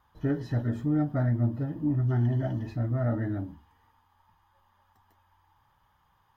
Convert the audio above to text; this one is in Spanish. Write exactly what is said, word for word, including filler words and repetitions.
Ted se apresura para encontrar una manera de salvar a Bellamy.